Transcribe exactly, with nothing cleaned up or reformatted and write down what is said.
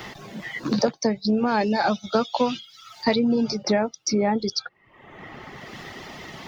Dr Bizimana avuga ko hari n'indi draft yanditswe